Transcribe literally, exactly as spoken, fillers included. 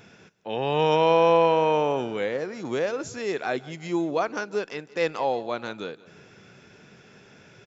Oh, very well said. I give you one hundred ten or one hundred.